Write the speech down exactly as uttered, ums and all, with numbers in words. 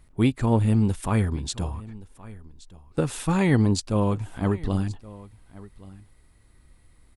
We call him the fireman's dog. The fireman's dog, I replied.